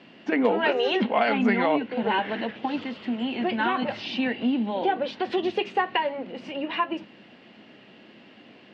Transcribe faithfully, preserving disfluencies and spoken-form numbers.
Single. You know what I mean? Why I'm I single. know you could have, but the point is, to me, is but not yeah, it's sheer evil. Yeah, but so just accept that, and you have these